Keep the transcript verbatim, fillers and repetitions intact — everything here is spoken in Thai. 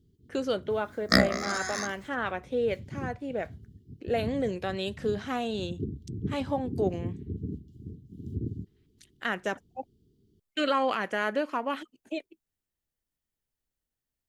คือส่วนตัวเคยไปมาประมาณ ห้า ประเทศ ถ้าที่แบบ rank หนึ่ง ตอนนี้คือให้ ให้ฮ่องกง อาจจะ เพราะ คือเราอาจจะด้วยความว่า ห้า ประเทศ